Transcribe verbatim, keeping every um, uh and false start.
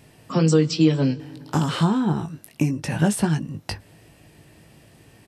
Konsultieren. Aha, interessant.